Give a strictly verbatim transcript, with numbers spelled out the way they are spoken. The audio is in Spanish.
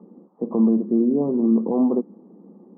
se convertiría en un hombre